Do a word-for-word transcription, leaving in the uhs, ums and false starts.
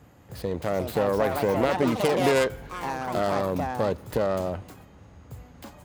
At the same time, so like I said, not that you can't do it, um, but uh,